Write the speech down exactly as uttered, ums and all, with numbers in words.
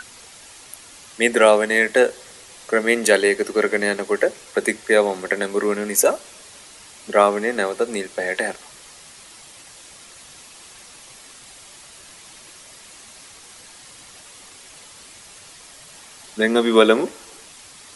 මේ ද්‍රාවණයට ක්‍රමෙන් ජලය එකතු කරගෙන යනකොට ප්‍රතික්‍රියාව වමට නැඹුරු වෙන නිසා ද්‍රාවණය නැවතත් නිල් පැහැයට හැරෙනවා. දැන් අපි බලමු